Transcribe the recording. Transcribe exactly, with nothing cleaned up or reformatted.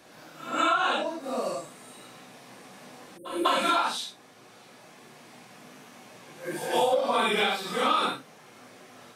Run! What the? Oh my gosh! Oh my gosh, it's gone!